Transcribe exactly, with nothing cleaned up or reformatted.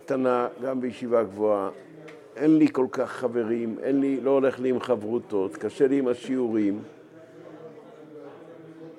קטנה, גם בישיבה גבוהה, אין לי כל כך חברים, אין לי, לא הולך לי עם חברותות, קשה לי עם השיעורים.